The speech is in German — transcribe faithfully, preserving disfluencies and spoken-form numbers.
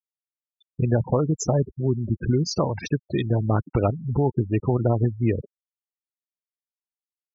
In der Folgezeit wurden die Klöster und Stifte in der Mark Brandenburg säkularisiert.